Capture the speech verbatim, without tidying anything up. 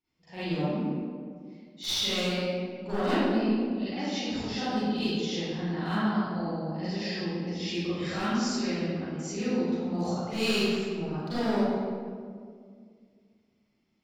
היום, שגורם לי לאיזושהי תחושה רגעית של הנאה או איזשהו, איזושהי בריחה מסוימת מהמציאות, כמו חטיף, כמו מתוק.